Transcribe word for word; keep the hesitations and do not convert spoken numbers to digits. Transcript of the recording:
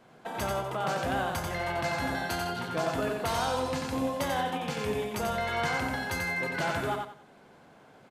Kepadanya jika berpaut bunga di rimba, tetaplah